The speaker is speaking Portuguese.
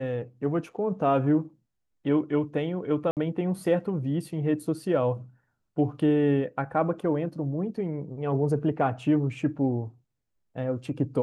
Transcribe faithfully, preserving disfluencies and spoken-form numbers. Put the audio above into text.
É, eu vou te contar, viu? Eu, eu tenho, eu também tenho um certo vício em rede social, porque acaba que eu entro muito em, em alguns aplicativos, tipo é, o TikTok,